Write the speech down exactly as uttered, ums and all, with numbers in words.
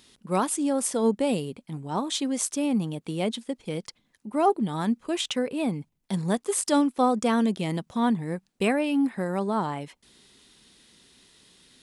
Graciosa obeyed, and while she was standing at the edge of the pit, Grognon pushed her in and let the stone fall down again upon her, burying her alive.